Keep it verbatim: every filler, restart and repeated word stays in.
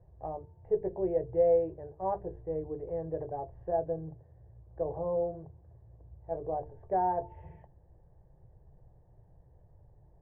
Um, typically a day, an office day would end at about seven, go home, have a glass of scotch,